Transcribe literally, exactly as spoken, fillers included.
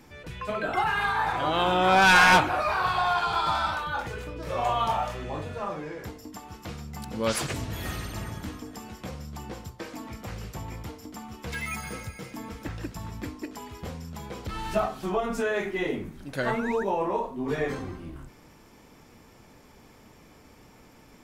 아 완전 잘하네. 맞아. 자, 두 번째 게임. 오케이. 한국어로 노래 부르기.